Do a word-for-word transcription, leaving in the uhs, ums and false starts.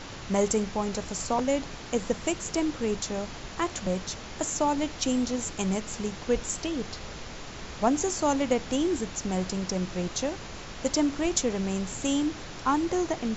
Melting point of a solid is the fixed temperature at which a solid changes in its liquid state. Once a solid attains its melting temperature, the temperature remains same until the